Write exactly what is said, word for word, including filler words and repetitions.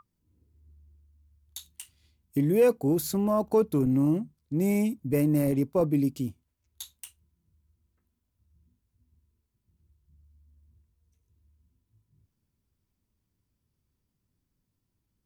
Ìlú Èkó súnmọ́ Cotonou ní Benin Rìpọ́bílíkì.